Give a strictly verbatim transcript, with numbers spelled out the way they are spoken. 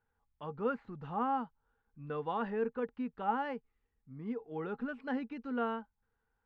अगं सुधा, नवा हेअरकट की काय? मी ओळखलंच नाही की तुला!